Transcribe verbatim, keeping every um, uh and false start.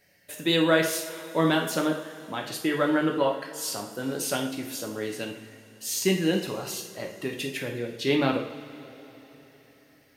To be a race or a mountain summit, might just be a run around the block, something that sung to you for some reason, send it in to us at dirtchurchradio at gmail dot com.